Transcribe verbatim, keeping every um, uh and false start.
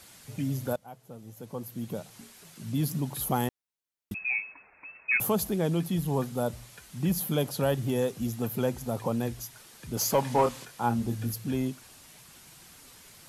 piece that acts as the second speaker. This looks fine. First thing I noticed was that this flex right here is the flex that connects the subboard and the display